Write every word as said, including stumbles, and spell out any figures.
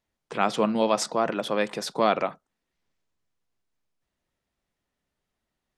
tra la sua nuova squadra e la sua vecchia squadra.